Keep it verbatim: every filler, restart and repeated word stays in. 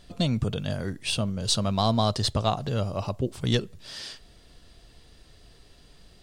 på den her ø, som, som er meget, meget desperate og, og har brug for hjælp.